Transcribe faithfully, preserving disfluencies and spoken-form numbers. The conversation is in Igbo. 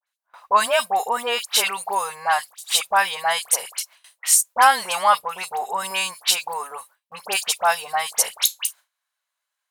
onye bụ onye chere goolu na Chippa United? Stanley Nwabali bụ onye nche goolu nke Chippa United.